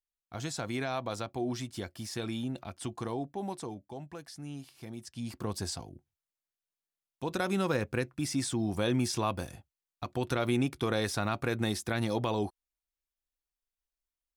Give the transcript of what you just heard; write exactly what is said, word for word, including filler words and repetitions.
a že sa vyrába za použitia kyselín a cukrov pomocou komplexných chemických procesov. Potravinové predpisy sú veľmi slabé a potraviny, ktoré sa na prednej strane obalov